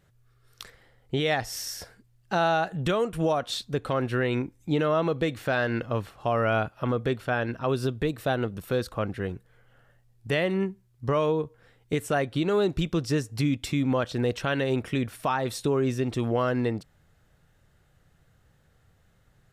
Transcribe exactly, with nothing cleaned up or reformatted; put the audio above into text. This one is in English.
Yes. Uh, don't watch The Conjuring. You know, I'm a big fan of horror. I'm a big fan. I was a big fan of the first Conjuring. Then, bro, it's like, you know, when people just do too much and they're trying to include five stories into one and